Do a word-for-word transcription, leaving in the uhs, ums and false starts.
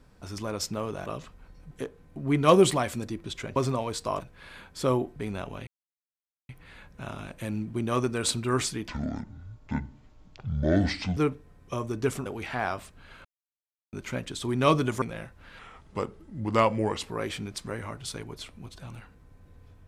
has let us know that. Of it, we know there's life in the deepest trench. It wasn't always thought. So being that way. Uh, and we know that there's some diversity to it. The most of the, of the different that we have in the trenches. So we know the different there. But without more exploration, it's very hard to say what's, what's down there.